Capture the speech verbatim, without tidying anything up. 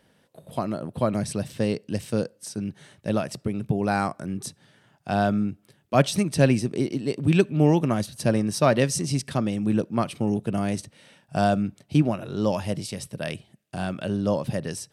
quite quite nice left foot, left foots, and they like to bring the ball out. And um, but I just think Tully's. It, it, we look more organised with Tully in the side. Ever since he's come in, we look much more organised. Um, he won a lot of headers yesterday, um, a lot of headers.